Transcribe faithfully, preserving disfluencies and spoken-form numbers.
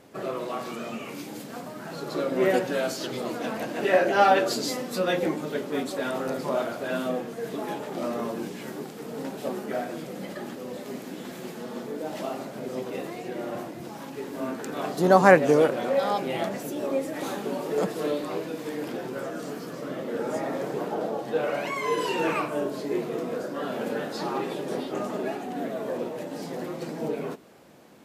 Yeah. Yeah, no, it's just so they can put their cleats down or their flaps down. Um, some guys. Do you know how to do it? Um, yeah.